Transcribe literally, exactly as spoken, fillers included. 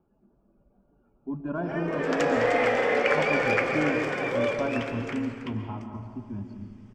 Would the right member of the House continue from her constituencies?